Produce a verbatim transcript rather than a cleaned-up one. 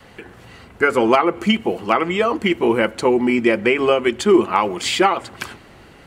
There's a lot of people, a lot of young people who have told me that they love it too. I was shocked